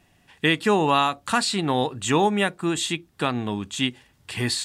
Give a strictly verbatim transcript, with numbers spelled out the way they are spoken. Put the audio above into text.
えー、今日は下肢の静脈疾患のうち血